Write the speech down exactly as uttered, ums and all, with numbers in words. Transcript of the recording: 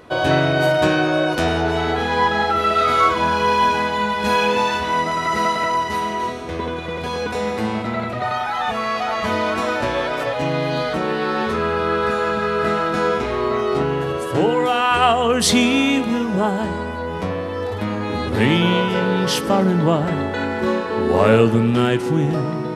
For hours he will lie, range far and wide, while the night wind